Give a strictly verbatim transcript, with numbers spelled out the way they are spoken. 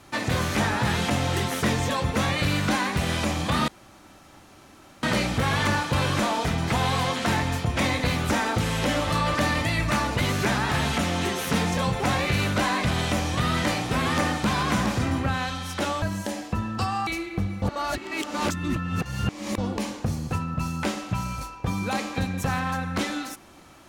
Like the time you